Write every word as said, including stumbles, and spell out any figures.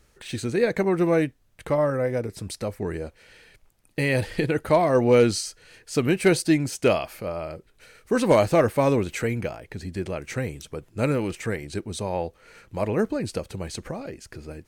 she says, yeah, come over to my car and I got some stuff for you. And in her car was some interesting stuff. Uh, first of all, I thought her father was a train guy because he did a lot of trains, but none of it was trains. It was all model airplane stuff, to my surprise, because I